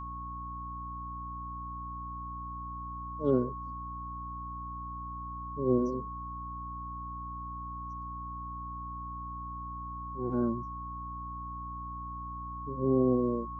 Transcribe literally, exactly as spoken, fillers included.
うん。うん。うん。うーん。